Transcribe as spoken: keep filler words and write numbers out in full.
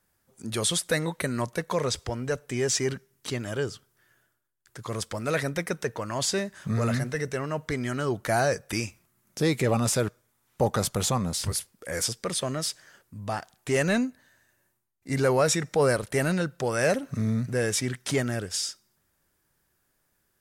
yo sostengo que no te corresponde a ti decir quién eres. Te corresponde a la gente que te conoce mm. o a la gente que tiene una opinión educada de ti. Sí, que van a ser pocas personas. Pues esas personas va, tienen, y le voy a decir poder, tienen el poder mm. de decir quién eres.